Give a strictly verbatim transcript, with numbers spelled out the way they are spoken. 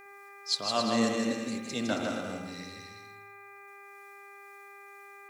Swamin iti namine.